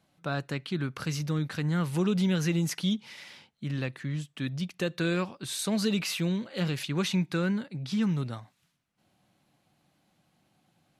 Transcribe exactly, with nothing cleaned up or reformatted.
a attaqué le président ukrainien Volodymyr Zelensky. Il l'accuse de dictateur sans élection. R F I Washington, Guillaume Naudin.